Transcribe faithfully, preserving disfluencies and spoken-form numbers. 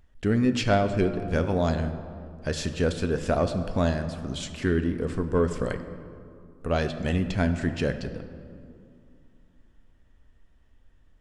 During the childhood of Evelina, I suggested a thousand plans for the security of her birthright, but I as many times rejected them.